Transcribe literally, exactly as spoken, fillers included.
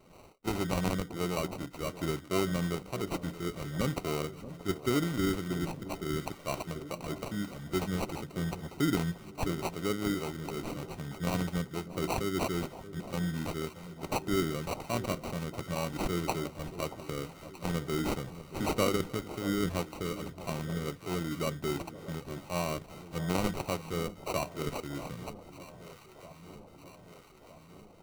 Over dynamic related nander participants and mentors, the thirty years of leadership experience assessment for I T and business disciplines including service delivery, organizational change management, workplace services, and end-user experience, contact center technology services, and healthcare innovation. She started her career in healthcare as a pioneer of early lab-based clinical trials and managed healthcare software solutions.